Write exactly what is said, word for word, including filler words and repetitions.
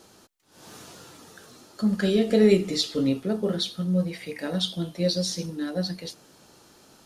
Com que hi ha crèdit disponible, correspon modificar les quanties assignades a aquesta partida.